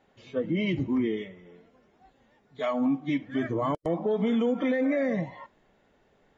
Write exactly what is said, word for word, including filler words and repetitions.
शहीद हुए, क्या उनकी विधवाओं को भी लूट लेंगे?